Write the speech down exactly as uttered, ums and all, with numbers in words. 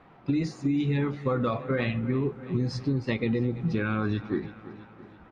Please see here for Doctor Andrew Winston's academic genealogy tree.